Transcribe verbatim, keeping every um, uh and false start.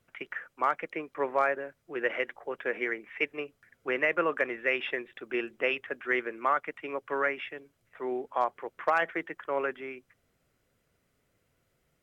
marketing provider with a headquarter here in Sydney. We enable organizations to build data-driven marketing operation through our proprietary technology